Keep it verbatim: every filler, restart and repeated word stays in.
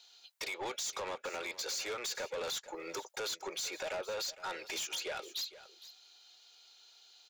Tributs com a penalitzacions cap a les conductes considerades antisocials.